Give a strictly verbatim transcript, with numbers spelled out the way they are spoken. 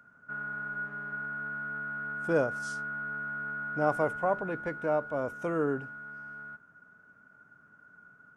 fifths. Now if I've properly picked up a third